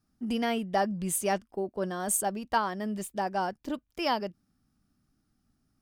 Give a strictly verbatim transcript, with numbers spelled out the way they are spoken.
ದಿನ ಇದ್ದಾಗ್ ಬಿಸಿಯಾದ್ ಕೋಕೋನ ಸವಿತಾ ಆನಂದಿಸ್ದಾಗ ತೃಪ್ತಿ ಆಗತ್ತೆ.